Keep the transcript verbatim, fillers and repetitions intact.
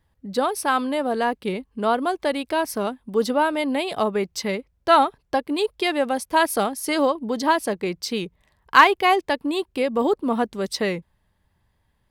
जँ सामनेवलाके नॉर्मल तरीकासँ बुझबामे नहि अबैत छै तँ तकनीक के व्यवस्थासँ सेहो बुझा सकैत छी, आइ काल्हि तकनीक के बहुत महत्व छै।